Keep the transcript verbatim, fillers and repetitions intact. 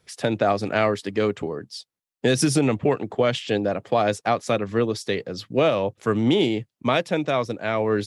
ten thousand hours to go towards? And this is an important question that applies outside of real estate as well. For me, my ten thousand hours